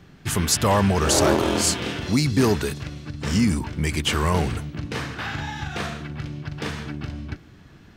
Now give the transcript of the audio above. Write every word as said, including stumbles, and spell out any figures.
From Star Motorcycles. We build it. You make it your own.